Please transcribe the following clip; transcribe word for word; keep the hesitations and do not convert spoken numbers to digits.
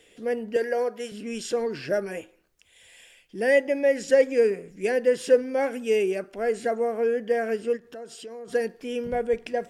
semaine de l'an dix-huit cents jamais. L'un de mes aïeux vient de se marier après avoir eu des résultats intimes avec la